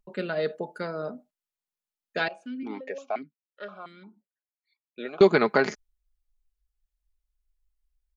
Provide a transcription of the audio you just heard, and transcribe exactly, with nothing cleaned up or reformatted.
que en la época calzan. Mm, que están. Ajá. Lo único que no calza